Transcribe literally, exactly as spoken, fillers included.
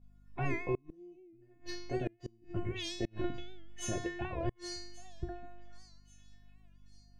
I only meant that I didn't understand, said Alice.